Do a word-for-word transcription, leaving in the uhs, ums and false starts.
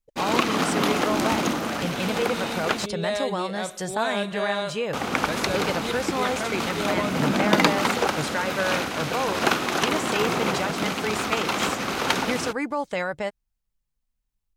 All new Cerebral Way, an innovative approach to mental wellness designed around you. You'll get a personalized treatment plan from a therapist, prescriber, or both in a safe and judgment-free space. Your Cerebral therapist